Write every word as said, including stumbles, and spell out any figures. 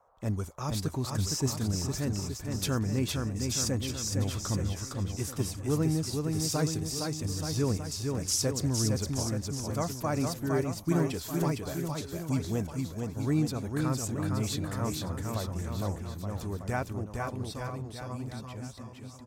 And with obstacles and with consistently impending, determination is essential in overcoming. overcoming. It's this willingness, willingness decisiveness, and resilience that sets Marines apart. With our fighting spirit, we don't just fight battles, we win. Marines are the constant our nation counts on to fight the unknown. Through adaptable problem solving,